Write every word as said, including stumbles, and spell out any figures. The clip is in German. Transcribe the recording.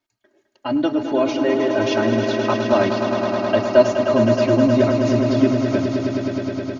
Andere Vorschläge erscheinen zu abweichend, als dass die Kommission sie akzeptieren könnte.